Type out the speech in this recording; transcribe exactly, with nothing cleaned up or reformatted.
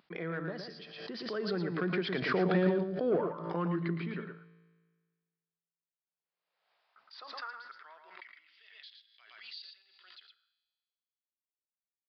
Error message displays on your printer's control panel or on your computer. Sometimes